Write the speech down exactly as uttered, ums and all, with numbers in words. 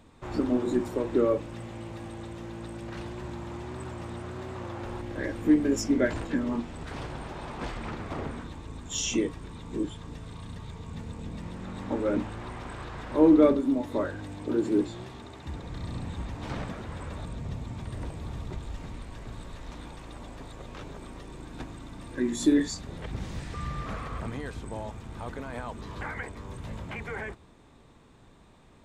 remove it from the. I got three minutes to get back to town. Shit. Oops. Oh god. Oh god, there's more fire. What is this? Are you serious? I'm here, Saval. How can I help? Damn it! Keep your head.